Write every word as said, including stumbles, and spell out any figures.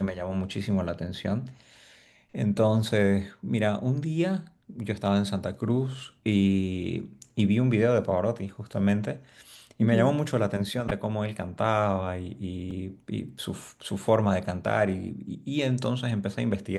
me llamó muchísimo la atención. Entonces, mira, un día yo estaba en Santa Cruz y, y vi un video de Pavarotti justamente y me llamó Mm. mucho la atención de cómo él cantaba y, y- y su, su forma de cantar y, y- y entonces empecé a investigar